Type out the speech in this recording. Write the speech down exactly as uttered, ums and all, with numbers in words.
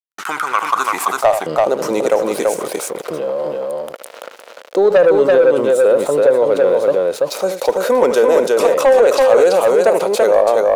품평가를 받을 수 있을까 하는 분위기라고 분위기라고 볼 수 있습니다. 또 다른 문제가 좀 있어요? 상장과 관련해서? 사실 더 큰 문제는 카카오의 자회사 상장 자체가